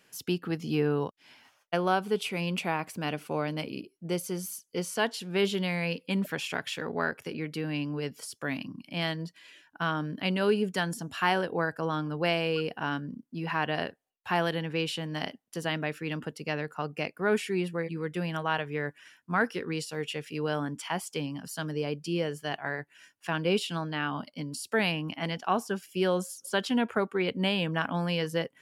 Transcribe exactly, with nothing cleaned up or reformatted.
speak with you. I love the train tracks metaphor, and that you, this is, is such visionary infrastructure work that you're doing with Spring. And um, I know you've done some pilot work along the way. Um, you had a pilot innovation that Design by Freedom put together called Get Groceries, where you were doing a lot of your market research, if you will, and testing of some of the ideas that are foundational now in Spring. And it also feels such an appropriate name. Not only is it